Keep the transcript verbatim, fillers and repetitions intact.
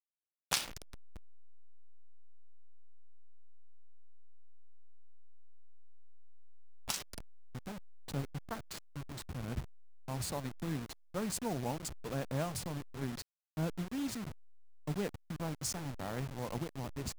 So the cracks in this curve are sonic booms. Very small ones, but they, they are sonic booms. Uh, the reason a whip can break the sound barrier, or a whip like this